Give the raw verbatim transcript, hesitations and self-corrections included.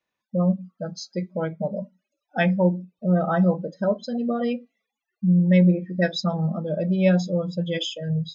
well, that's the correct model. I hope uh, I hope it helps anybody. Maybe if you have some other ideas or suggestions,